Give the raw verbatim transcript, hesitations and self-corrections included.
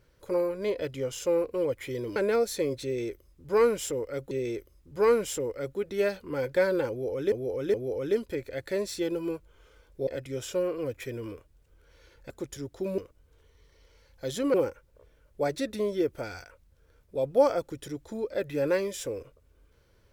Kono ne aduoson nwɔtwe no mu. Nelson gye bronso agye bronso agudeɛ ma Ghana wɔ Olympic akansie no mu wɔ aduoson nwɔtwe no mu. Akuturuku mu. Azuma a wagye din yie paa. Wabɔ akuturuku aduanan nson.